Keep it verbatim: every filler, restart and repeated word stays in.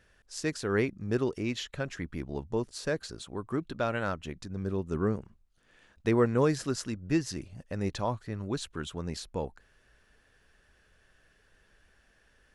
Six or eight middle-aged country people of both sexes were grouped about an object in the middle of the room. They were noiselessly busy, and they talked in whispers when they spoke.